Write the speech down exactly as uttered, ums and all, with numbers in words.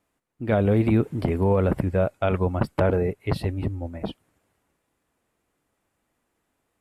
Galerio llegó a la ciudad algo más tarde ese mismo mes.